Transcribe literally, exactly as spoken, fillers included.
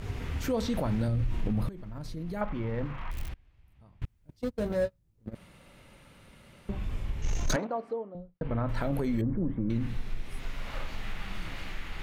塑吸管呢，我们会把它先压扁，好，接着呢，砍一刀之后呢，再把它弹回圆柱形。